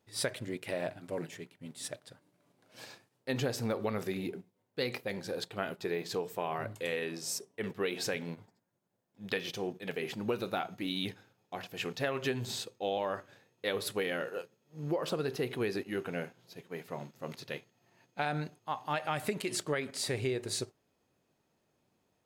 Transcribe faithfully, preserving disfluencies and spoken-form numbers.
secondary care and voluntary community sector. Interesting that one of the big things that has come out of today so far mm. is embracing digital innovation, whether that be artificial intelligence or elsewhere. What are some of the takeaways that you're going to take away from, from today? Um, I, I think it's great to hear the support